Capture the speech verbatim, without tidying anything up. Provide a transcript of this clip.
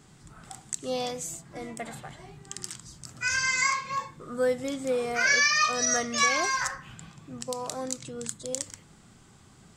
Yes, and butterfly. We'll be there on Monday, go on Tuesday.